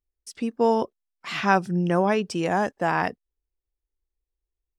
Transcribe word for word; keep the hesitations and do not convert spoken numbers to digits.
people have no idea that